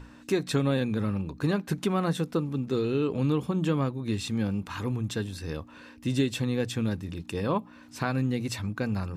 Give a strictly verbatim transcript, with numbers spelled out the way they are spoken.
고객 전화 연결하는 거 그냥 듣기만 하셨던 분들 오늘 혼점하고 계시면 바로 문자 주세요. 디제이 천이가 전화 드릴게요. 사는 얘기 잠깐 나눌